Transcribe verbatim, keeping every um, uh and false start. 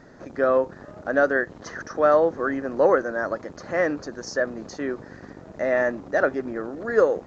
could go another twelve or even lower than that, like a ten to the seventy-two, and that'll give me a real